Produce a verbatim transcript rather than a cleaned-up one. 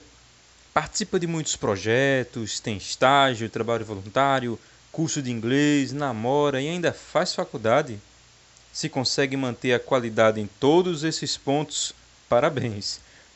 participa de muitos projetos, tem estágio, trabalho voluntário, curso de inglês, namora e ainda faz faculdade? Se consegue manter a qualidade em todos esses pontos, parabéns!